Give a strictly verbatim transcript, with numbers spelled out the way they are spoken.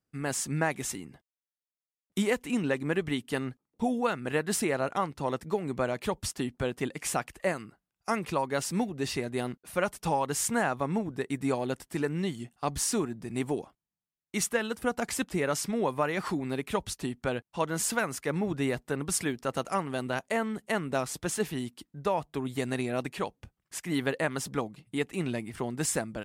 Mess Magazine. I ett inlägg med rubriken H och M reducerar antalet gångbara kroppstyper till exakt en anklagas modekedjan för att ta det snäva modeidealet till en ny, absurd nivå. Istället för att acceptera små variationer i kroppstyper har den svenska modejätten beslutat att använda en enda specifik datorgenererad kropp, skriver M S blogg i ett inlägg från december